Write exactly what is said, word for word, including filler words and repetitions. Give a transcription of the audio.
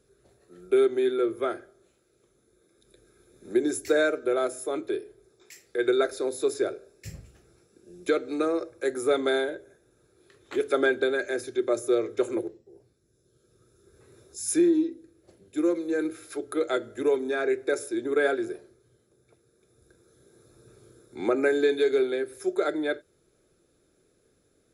deux mille vingt. Ministère de la Santé et de l'Action sociale jot na examen yi xamante ne Institut Pasteur jox na ko si juróom-ñeent fukk ak juróom-ñaari test yi ñu réalisé mën nañ leen yëgal ne fukk ak ñett